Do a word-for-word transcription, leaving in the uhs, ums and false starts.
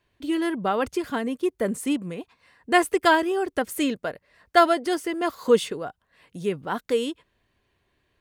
Modular باورچی خانے کی تنصیب میں دستکاری اور تفصیل پر توجہ سے میں خوش ہوا۔ یہ واقعی